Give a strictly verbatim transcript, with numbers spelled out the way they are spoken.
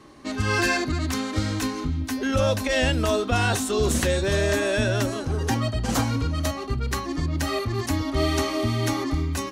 Lo que nos va a suceder.